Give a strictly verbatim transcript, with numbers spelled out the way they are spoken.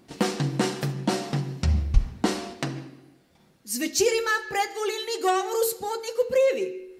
Zvečer ima predvolilni govor v Spodnji Koprivi.